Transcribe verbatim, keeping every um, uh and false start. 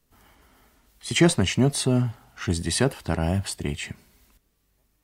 Сейчас начнется шестьдесят вторая встреча.